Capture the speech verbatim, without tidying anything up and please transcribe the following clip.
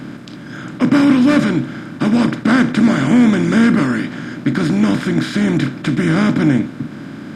About eleven, I walked back to my home in Maybury because nothing seemed to be happening.